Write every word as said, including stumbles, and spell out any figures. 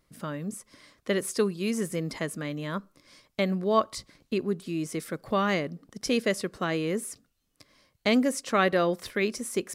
foams that it still uses in Tasmania and what it would use if required. The T F S reply is Angus Tridol three to six